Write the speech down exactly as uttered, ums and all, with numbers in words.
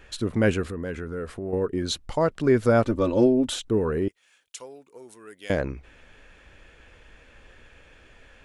of Measure for Measure, therefore, is partly that of an old story told over again.